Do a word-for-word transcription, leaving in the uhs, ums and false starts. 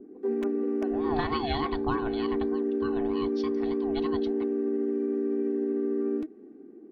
না না এলাকাটা করবো না, এলাকাটা করবো কমেন্ট হয়ে যাচ্ছে, তাহলে তুমি বেরোবে চুপ।